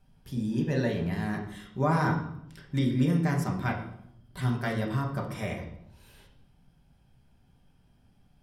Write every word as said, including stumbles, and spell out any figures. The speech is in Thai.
ผีเป็นอะไรอย่างเงี้ยฮะว่าหลีกเลี่ยงการสัมผัสทางกายภาพกับแขก